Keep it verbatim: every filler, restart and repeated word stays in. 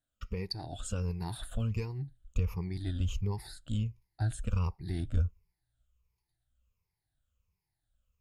später auch seinen Nachfolgern, der Familie Lichnowsky, als Grablege.